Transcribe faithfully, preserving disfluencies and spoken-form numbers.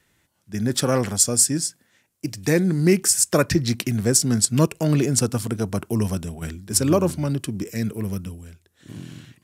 the natural resources. It then makes strategic investments, not only in South Africa, but all over the world. There's a lot of money to be earned all over the world. Mm.